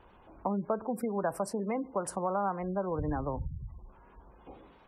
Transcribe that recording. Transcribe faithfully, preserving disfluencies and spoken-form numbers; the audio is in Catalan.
on pot configurar fàcilment qualsevol element de l'ordinador.